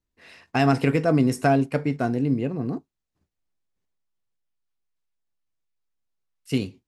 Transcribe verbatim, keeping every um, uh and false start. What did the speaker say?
Además, creo que también está el Capitán del Invierno, ¿no? Sí.